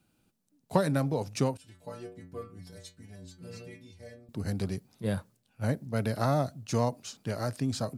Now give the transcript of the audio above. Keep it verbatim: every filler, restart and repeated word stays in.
quite a number of jobs require people with experience, a steady hand to handle it. Yeah. Right? But there are jobs, there are things out